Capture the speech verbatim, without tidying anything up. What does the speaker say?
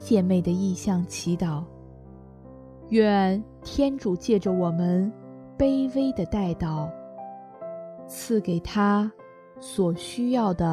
献媚的意象祈祷，愿天主借着我们卑微的代祷，赐给他所需要的